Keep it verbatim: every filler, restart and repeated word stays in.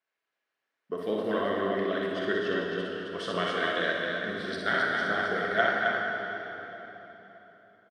But folks wanna argue with me like he's Chris Jones or somebody like that. And it's just not, it's not what I got.